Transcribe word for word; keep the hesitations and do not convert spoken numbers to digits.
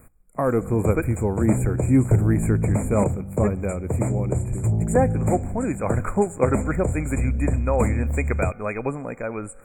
articles that but, people research. You could research yourself and find out if you wanted to. Exactly. The whole point of these articles are to bring up things that you didn't know or you didn't think about. Like, it wasn't like I was